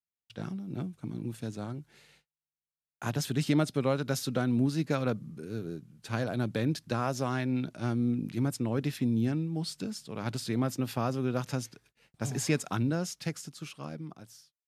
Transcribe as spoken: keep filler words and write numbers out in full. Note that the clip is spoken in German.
Sterne, ne? Kann man ungefähr sagen. Hat das für dich jemals bedeutet, dass du deinen Musiker oder äh, Teil einer Band-Dasein ähm, jemals neu definieren musstest? Oder hattest du jemals eine Phase, wo du gedacht hast, das oh. ist jetzt anders, Texte zu schreiben, als